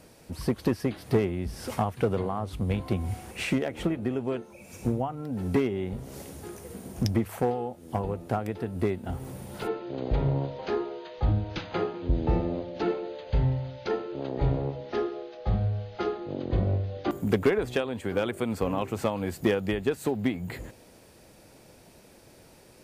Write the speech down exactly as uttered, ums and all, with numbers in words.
sixty-six days after the last meeting, she actually delivered one day before our targeted date. Now. The greatest challenge with elephants on ultrasound is they are, they are just so big.